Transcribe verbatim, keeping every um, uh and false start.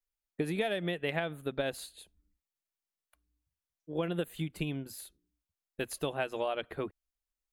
Because you got to admit, they have the best, one of the few teams that still has a lot of cohesion